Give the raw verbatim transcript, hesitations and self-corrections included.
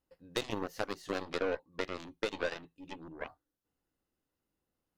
Delhin ezarri zuen gero bere inperioaren hiriburua.